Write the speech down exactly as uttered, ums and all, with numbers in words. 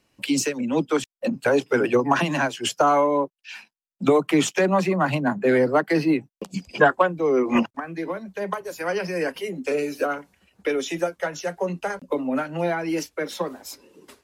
quince minutos. Entonces, pero yo imagino asustado, lo que usted no se imagina, de verdad que sí. Ya cuando un man dijo, entonces váyase, váyase de aquí, entonces ya, pero sí le alcancé a contar como unas nueve a diez personas.